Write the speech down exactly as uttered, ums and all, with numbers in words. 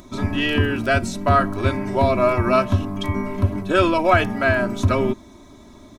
And years that sparkling water rushed till the white man stole